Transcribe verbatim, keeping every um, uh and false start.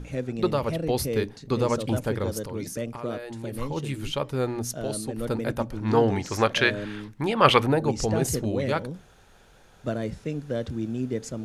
dodawać posty, dodawać Instagram Stories, ale nie wchodzi w żaden sposób w ten etap know me, to znaczy nie ma żadnego pomysłu, jak